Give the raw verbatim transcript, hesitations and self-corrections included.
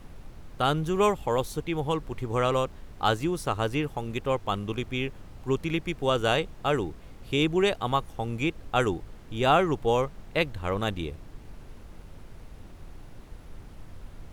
তাঞ্জোৰৰ সৰস্বতী মহল পুথিভঁৰালত আজিও চাহাজীৰ সংগীতৰ পাণ্ডুলিপিৰ প্ৰতিলিপি পোৱা যায় আৰু সেইবোৰে আমাক সংগীত আৰু ইয়াৰ ৰূপৰ এক ধাৰণা দিয়ে।